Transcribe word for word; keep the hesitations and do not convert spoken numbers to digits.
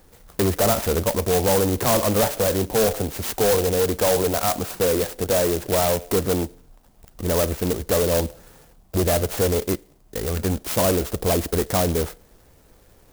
it was Garnacho that got the ball rolling. You can't underestimate the importance of scoring an early goal in that atmosphere yesterday as well, given, you know, everything that was going on with Everton. It, it, you know, it didn't silence the place, but it kind of